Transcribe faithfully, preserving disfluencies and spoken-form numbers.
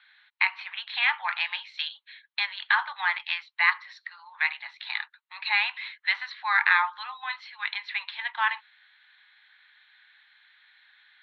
Activity Camp, or M A C, and the other one is Back to School Readiness Camp, okay? This is for our little ones who are entering kindergarten.